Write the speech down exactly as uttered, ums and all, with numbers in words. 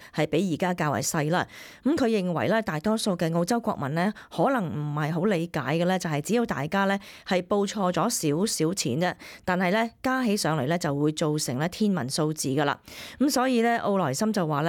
係比而家較為細啦。咁佢認為咧，大多數嘅澳洲國民呢，可能唔係好理解嘅咧，就係只要大家咧係報錯咗少少錢啫，但係咧加起上嚟咧就會造成咧天文數字噶啦。咁所以咧，奧萊森就話咧。